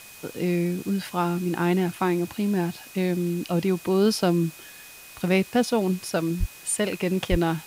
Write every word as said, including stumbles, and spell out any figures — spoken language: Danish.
øh, ud fra mine egne erfaringer primært. Øhm, og det er jo både som privatperson, som selv genkender